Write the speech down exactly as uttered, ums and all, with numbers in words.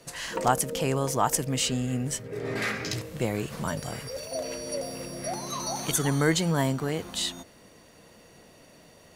Lots of cables, lots of machines. Very mind-blowing. It's an emerging language.